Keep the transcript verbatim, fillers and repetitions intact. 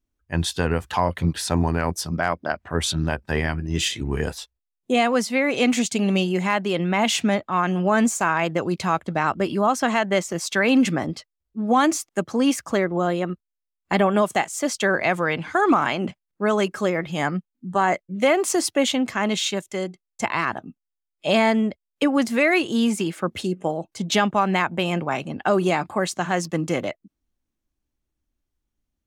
instead of talking to someone else about that person that they have an issue with. Yeah, it was very interesting to me. You had the enmeshment on one side that we talked about, but you also had this estrangement. Once the police cleared William, I don't know if that sister ever in her mind really cleared him, but then suspicion kind of shifted to Adam. And it was very easy for people to jump on that bandwagon. Oh, yeah, of course the husband did it.